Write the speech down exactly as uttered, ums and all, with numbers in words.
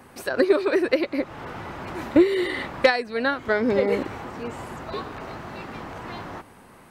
Something over there. Guys, we're not from here.